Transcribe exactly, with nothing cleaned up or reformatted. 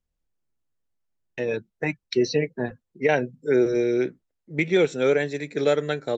Evet, pek kesinlikle. Yani e, biliyorsun öğrencilik yıllarından kaldı.